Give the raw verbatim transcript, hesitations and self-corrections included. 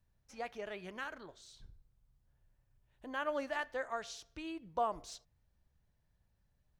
y hay que rellenarlos. And not only that, there are speed bumps.